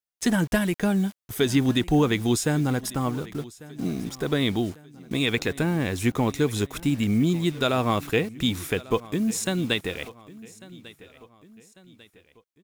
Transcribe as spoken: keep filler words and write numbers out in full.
Tu sais, dans le temps à l'école, là, vous faisiez vos dépôts avec vos sèmes dans la petite enveloppe. Hum, c'était bien beau. Mais avec le temps, à ce vieux compte-là vous a coûté des milliers de dollars en frais, puis vous ne faites pas une scène d'intérêt.